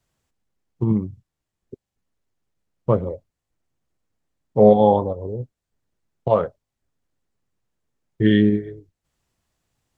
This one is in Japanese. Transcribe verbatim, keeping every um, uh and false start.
うん。はいはい。ああ、なるほど。はい。ええ。